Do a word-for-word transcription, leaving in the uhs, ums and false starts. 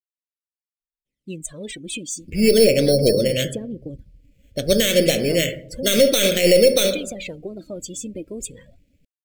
隐藏了什么讯息？พี่ไม่อยากจะโมโหเลยนะแต่เพราะนายเป็นแบบนี้ไงนายไม่ฟังใครเลยไม่ฟัง这下闪光的好奇心被勾起来了